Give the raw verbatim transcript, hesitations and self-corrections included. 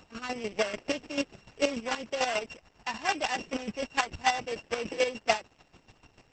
behind the fifty is right there. It's hard to estimate just how tall this bridge is, but